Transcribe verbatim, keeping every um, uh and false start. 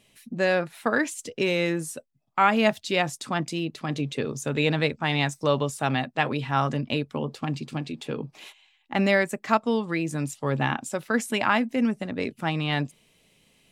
The first is I F G S twenty twenty-two, so the Innovate Finance Global Summit that we held in April twenty twenty-two. And there's a couple reasons for that. So firstly, I've been with Innovate Finance